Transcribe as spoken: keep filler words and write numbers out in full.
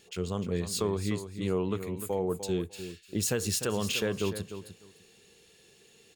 aren't we? So he's, you know, looking forward to. He says he's still on schedule to